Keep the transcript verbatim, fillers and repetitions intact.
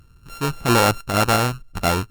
Vier verlor es dabei drei